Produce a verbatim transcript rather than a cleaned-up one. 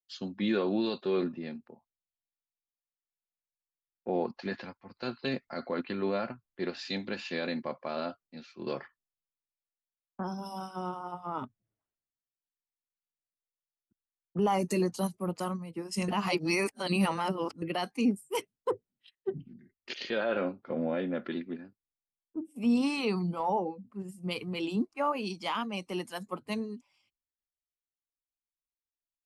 zumbido agudo todo el tiempo. O teletransportarte a cualquier lugar, pero siempre llegar empapada en sudor. Ah, la de teletransportarme, yo decía, las hay ni jamás o- gratis. Claro, como hay en la película. Sí, no, pues me, me limpio y ya me teletransporté en